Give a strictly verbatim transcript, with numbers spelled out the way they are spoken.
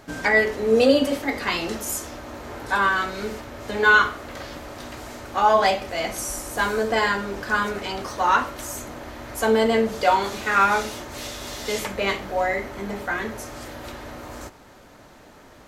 are many different kinds. Um, they're not all like this. Some of them come in cloths. Some of them don't have this bent board in the front.